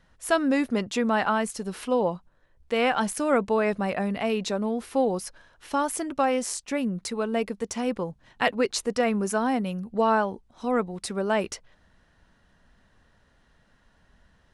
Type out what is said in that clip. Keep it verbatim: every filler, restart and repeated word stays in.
Some movement drew my eyes to the floor. There I saw a boy of my own age on all fours, fastened by a string to a leg of the table, at which the dame was ironing, while, horrible to relate,